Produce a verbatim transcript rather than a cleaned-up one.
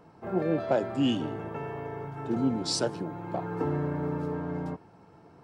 ne pourront pas dire que nous ne savions pas.